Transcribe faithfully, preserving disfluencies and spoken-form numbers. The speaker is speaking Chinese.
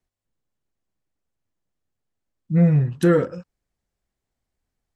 嗯，对，